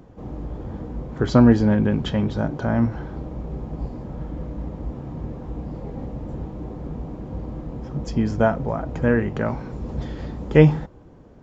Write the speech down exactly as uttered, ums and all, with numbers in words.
For some reason it didn't change that time. So let's use that black. There you go. Okay.